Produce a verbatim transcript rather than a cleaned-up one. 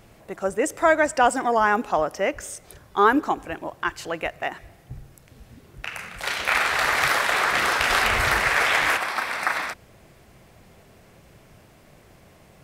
Because this progress doesn't rely on politics, I'm confident we'll actually get there.